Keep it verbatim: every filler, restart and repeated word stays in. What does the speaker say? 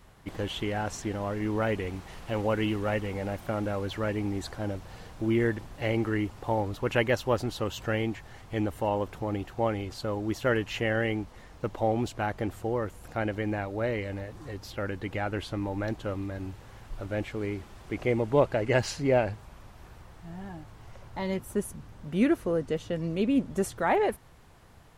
because she asked, you know, are you writing, and what are you writing? And I found I was writing these kind of weird, angry poems, which I guess wasn't so strange in the fall of twenty twenty. So we started sharing the poems back and forth kind of in that way, and it, it started to gather some momentum and eventually became a book, I guess. Yeah. Yeah. And it's this beautiful edition. Maybe describe it.